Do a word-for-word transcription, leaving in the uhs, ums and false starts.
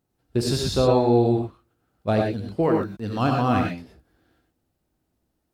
This is so like important in my mind